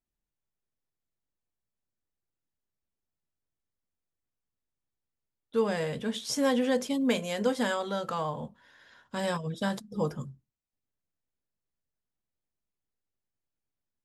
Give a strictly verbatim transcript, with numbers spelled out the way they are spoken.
对，就是现在就是天，每年都想要乐高，哎呀，我现在真头疼。